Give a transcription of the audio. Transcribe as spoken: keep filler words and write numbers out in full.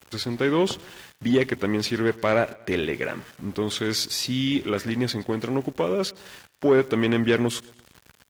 sesenta y dos, vía que también sirve para Telegram. Entonces, si las líneas se encuentran ocupadas, puede también enviarnos